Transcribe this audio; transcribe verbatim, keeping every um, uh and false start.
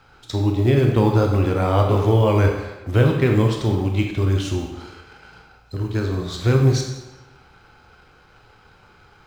Sú ľudí, neviem to odhadnúť rádovo, ale veľké množstvo ľudí, ktorí sú ľudia s veľmi